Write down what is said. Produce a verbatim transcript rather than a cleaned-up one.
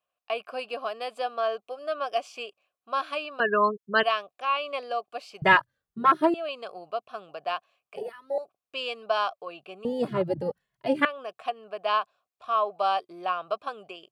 ꯑꯩꯈꯣꯏꯒꯤ ꯍꯣꯠꯅꯖꯃꯜ ꯄꯨꯝꯅꯃꯛ ꯑꯁꯤ ꯃꯍꯩ ꯃꯔꯣꯡ ꯃꯔꯥꯡ ꯀꯥꯏꯅ ꯂꯣꯛꯄꯁꯤꯗ ꯃꯍꯩ ꯑꯣꯏꯅ ꯎꯕ ꯐꯪꯕꯗ ꯀꯌꯥꯃꯨꯛ ꯄꯦꯟꯕ ꯑꯣꯏꯒꯅꯤ ꯍꯥꯏꯕꯗꯨ ꯑꯩꯍꯥꯛꯅ ꯈꯟꯕꯗ ꯐꯥꯎꯕ ꯂꯥꯝꯕ ꯐꯪꯗꯦ ꯫